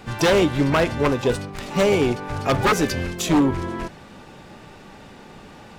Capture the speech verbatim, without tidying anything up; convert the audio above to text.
day, you might want to just pay a visit to